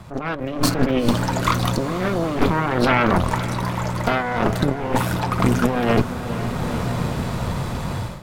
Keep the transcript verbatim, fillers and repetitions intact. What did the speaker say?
That needs to be really horizontal uh, with the